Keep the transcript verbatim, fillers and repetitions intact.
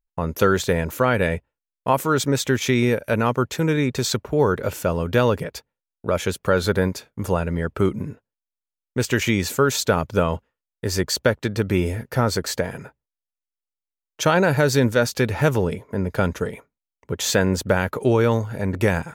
on Thursday and Friday, offers Mister Xi an opportunity to support a fellow delegate, Russia's President Vladimir Putin. Mister Xi's first stop, though, is expected to be Kazakhstan. China has invested heavily in the country, which sends back oil and gas.